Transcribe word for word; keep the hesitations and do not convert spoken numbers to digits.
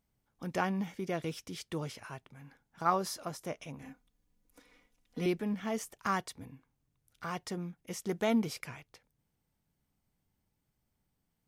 Und dann wieder richtig durchatmen, raus aus der Enge. Leben heißt atmen. Atem ist Lebendigkeit.